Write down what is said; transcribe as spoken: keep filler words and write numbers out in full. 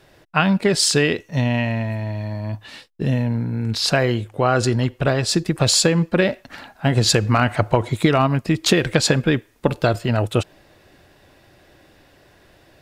anche se eh, eh, sei quasi nei pressi, ti fa sempre, anche se manca pochi chilometri, cerca sempre di portarti in autostrada.